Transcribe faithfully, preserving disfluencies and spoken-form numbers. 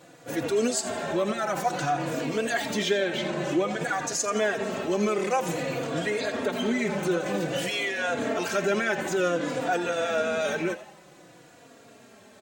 في تونس وما رافقها من احتجاج ومن اعتصامات ومن رفض للتفويت في الخدمات